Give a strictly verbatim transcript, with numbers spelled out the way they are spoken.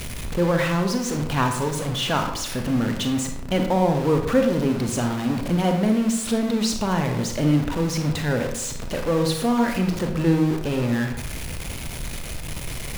There were houses and castles and shops for the merchants, and all were prettily designed and had many slender spires and imposing turrets that rose far into the blue air.